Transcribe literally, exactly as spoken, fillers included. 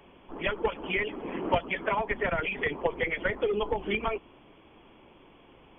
cualquier cualquier trabajo que se realice, porque en efecto ellos no confirman